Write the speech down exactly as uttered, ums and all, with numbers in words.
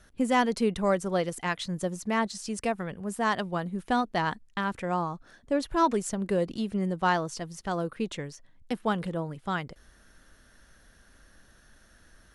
His attitude towards the latest actions of His Majesty's government was that of one who felt that, after all, there was probably some good even in the vilest of his fellow creatures, if one could only find it.